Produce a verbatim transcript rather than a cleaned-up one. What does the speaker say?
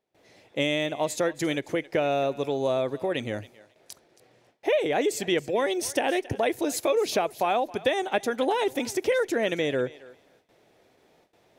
And I'll start doing a quick uh, little uh, recording here. Hey, I used to be a boring, static, lifeless Photoshop file, but then I turned to live thanks to Character Animator.